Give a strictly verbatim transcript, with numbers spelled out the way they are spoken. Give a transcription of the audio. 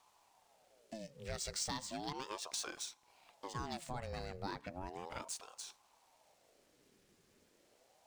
Your success, your limit, your success is only forty million black people in the United States.